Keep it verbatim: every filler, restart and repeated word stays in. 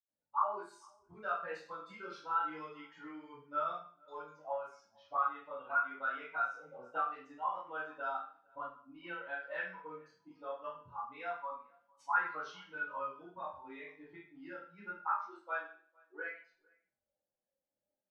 Aus Budapest von Tilos Radio, die Crew, ne? Und aus Spanien von Radio Vallecas und aus Dublin sind auch noch Leute da von Near F M und ich glaube noch ein paar mehr von zwei verschiedenen Europa-Projekten finden hier ihren Abschluss beim Rect